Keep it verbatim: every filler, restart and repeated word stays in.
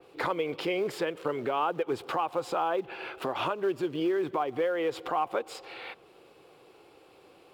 coming king sent from God that was prophesied for hundreds of years by various prophets.